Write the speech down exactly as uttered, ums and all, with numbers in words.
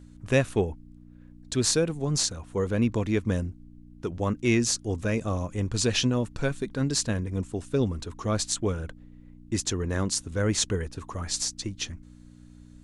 Therefore, to assert of oneself or of any body of men, that one is or they are in possession of perfect understanding and fulfillment of Christ's word, is to renounce the very spirit of Christ's teaching.